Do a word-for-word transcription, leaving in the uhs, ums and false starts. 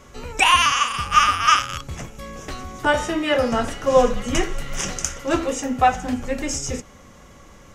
Парфюмер у нас Клод Ди. Выпущен парфюм в две тысячи